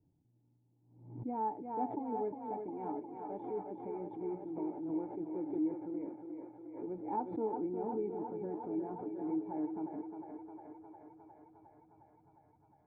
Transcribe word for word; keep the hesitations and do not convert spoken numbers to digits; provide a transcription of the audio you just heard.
Yeah, it's yeah, definitely worth checking out, especially if the pay is reasonable and the work is good for your career. There was absolutely no reason for her to announce it to the entire company.